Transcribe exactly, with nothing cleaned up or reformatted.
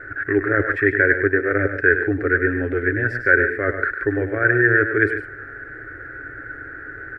lucra cu cei care cu adevărat cumpără vin moldovenesc, care fac promovare corespunzătoare.